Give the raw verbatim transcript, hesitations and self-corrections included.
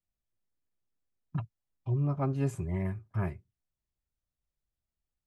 あ、そんな感じですね。はい。